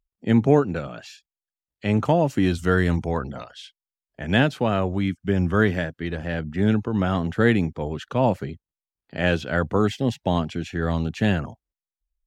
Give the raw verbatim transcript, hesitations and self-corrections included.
important to us. And coffee is very important to us. And that's why we've been very happy to have Juniper Mountain Trading Post Coffee as our personal sponsors here on the channel.